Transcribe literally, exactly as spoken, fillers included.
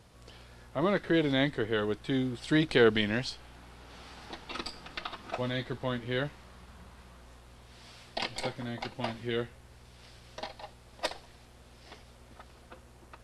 I'm going to create an anchor here with two, three carabiners. One anchor point here, second anchor point here,